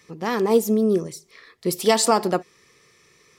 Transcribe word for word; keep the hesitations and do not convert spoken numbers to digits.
да, она изменилась. То есть я шла туда